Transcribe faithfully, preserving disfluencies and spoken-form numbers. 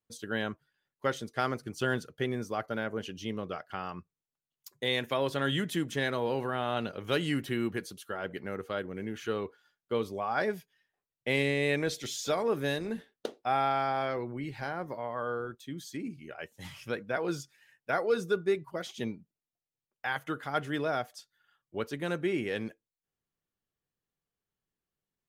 Instagram. Questions, comments, concerns, opinions, lockedonavalanche at gmail dot com. And follow us on our YouTube channel over on the YouTube. Hit subscribe, get notified when a new show goes live. And Mister Sullivan, uh, we have our two C, I think. Like that was that was the big question after Kadri left. What's it going to be? And